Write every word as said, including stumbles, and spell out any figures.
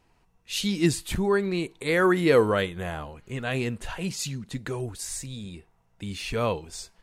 She is touring the area right now, and I entice you to go see these shows.